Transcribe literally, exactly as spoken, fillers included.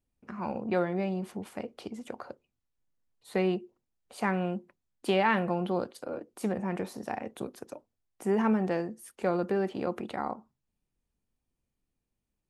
然后有人愿意付费，其实就可以。所以像结案工作者基本上就是在做这种，只是他们的 scalability 又比较